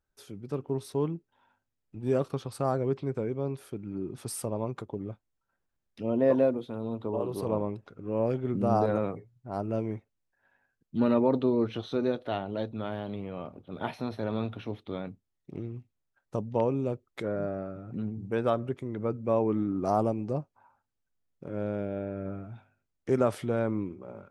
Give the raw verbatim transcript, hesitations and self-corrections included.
في بيتر كول سول، دي اكتر شخصيه عجبتني تقريبا في ال... في السلامانكا كلها. اه لا لا له سلامانكا لارو برضو اه. سلامانكا الراجل ده ده عالمي عالمي. ما انا برضو الشخصية دي اتعلقت معايا يعني، آه، كان احسن سلامانكا شفته يعني. مم. طب بقول لك آه... مم. بعيد عن بريكنج باد بقى والعالم ده، آه... ايه الافلام